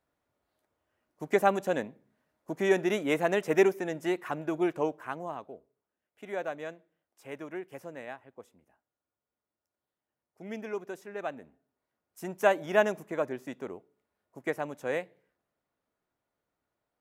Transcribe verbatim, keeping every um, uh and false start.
국회 사무처는 국회의원들이 예산을 제대로 쓰는지 감독을 더욱 강화하고 필요하다면 제도를 개선해야 할 것입니다. 국민들로부터 신뢰받는 진짜 일하는 국회가 될 수 있도록 국회 사무처에